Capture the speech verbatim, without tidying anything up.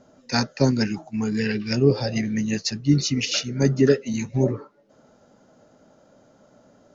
itatangaje ku mugaragaro, hari ibimenyetso byinshi bishimangira iyi nkuru.